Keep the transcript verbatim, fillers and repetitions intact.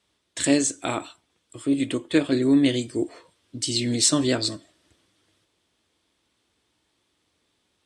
treize A rue du Docteur Léo Mérigot, dix-huit mille cent Vierzon